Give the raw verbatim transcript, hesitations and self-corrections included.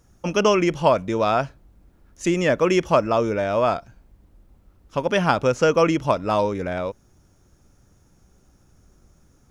ผมก็โดนรีพอร์ตดิวะซีเนียร์ก็รีพอร์ตเราอยู่แล้วอ่ะเขาก็ไปหาเพอร์เซอร์ก็รีพอร์ตเราอยู่แล้ว